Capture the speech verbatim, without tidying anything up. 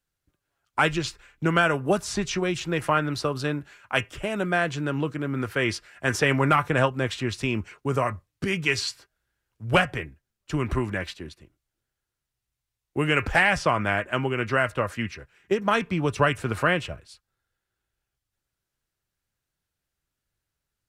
I just, no matter what situation they find themselves in, I can't imagine them looking them in the face and saying, we're not going to help next year's team with our biggest weapon to improve next year's team. We're going to pass on that, and we're going to draft our future. It might be what's right for the franchise.